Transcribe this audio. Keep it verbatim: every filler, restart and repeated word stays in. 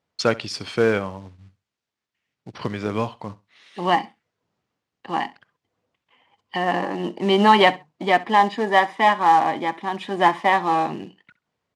Ça qui se fait, heu, aux premiers abords, quoi. Ouais, ouais. Hem, mais non, il y a il y a plein de choses à faire, heu, il y a plein de choses à faire, hem